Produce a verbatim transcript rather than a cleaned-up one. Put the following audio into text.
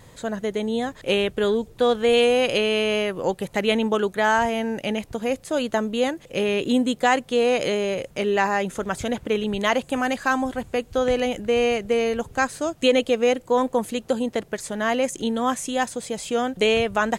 personas detenidas eh, producto de eh, o que estarían involucradas en, en estos hechos, y también eh, indicar que eh, en las informaciones preliminares que manejamos respecto de, la, de, de los casos tiene que ver con conflictos interpersonales y no así asociación de bandas